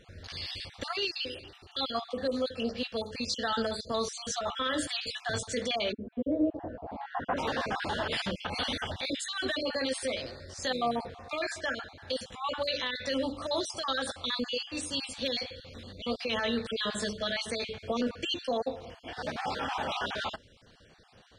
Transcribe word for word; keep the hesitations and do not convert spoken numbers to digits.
Three uh, good-looking people featured on those posters are on stage with us today. And two of them are going to sing. So, first up is Broadway actor who co-stars on A B C's hit, I don't care how you pronounce it, but I say Bonfico.